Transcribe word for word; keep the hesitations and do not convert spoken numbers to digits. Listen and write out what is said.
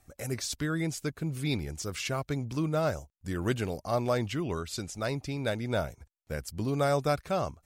and experience the convenience of shopping Blue Nile, the original online jeweler since nineteen ninety-nine. That's Blue Nile dot com.